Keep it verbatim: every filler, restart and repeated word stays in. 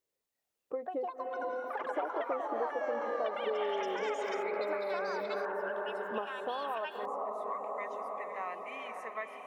Porque certa coisa que você tem que fazer é, uma sala. Se o pessoal que vai se hospedar ali, você vai